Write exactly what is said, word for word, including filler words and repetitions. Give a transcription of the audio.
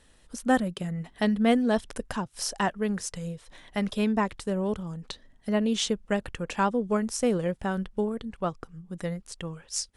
Was that again, and men left the cuffs at Ringstave, and came back to their old haunt, and any shipwrecked or travel-worn sailor found board and welcome within its doors.